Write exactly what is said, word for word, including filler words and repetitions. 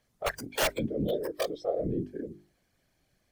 I can tap into a layer if I decide I need to.